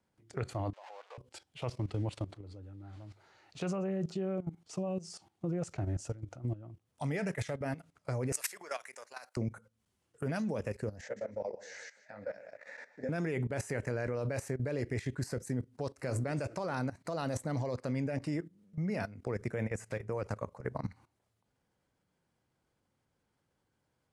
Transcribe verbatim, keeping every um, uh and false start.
ötvenhatban hordott, és azt mondta, hogy mostantól ez legyen nálam. És ez azért egy, szóval az, azért az kemény szerintem nagyon. Ami érdekes ebben, hogy ez a figura, akit ott láttunk, ő nem volt egy különösebben valós ember. Ugye nemrég beszéltél erről a beszél, Belépési Küszöb című podcastben, de talán, talán ezt nem hallotta mindenki. Milyen politikai nézeteid voltak akkoriban?